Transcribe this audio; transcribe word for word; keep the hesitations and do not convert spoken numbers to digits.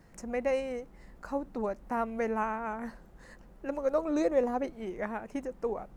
ฉันไม่ได้เข้าตรวจตามเวลาแล้วมันก็ต้องเลื่อนเวลาไปอีกอะค่ะที่จะตรวจ